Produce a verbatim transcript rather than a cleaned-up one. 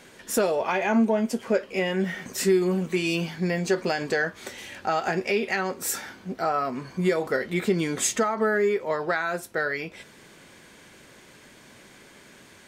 So I am going to put into the Ninja blender uh, an eight ounce um, yogurt. You can use strawberry or raspberry.